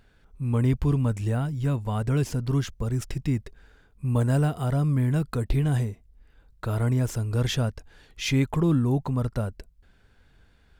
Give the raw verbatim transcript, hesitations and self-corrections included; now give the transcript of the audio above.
मणिपूरमधल्या या वादळसदृश परिस्थितीत मनाला आराम मिळणं कठीण आहे, कारण या संघर्षात शेकडो लोक मरतात.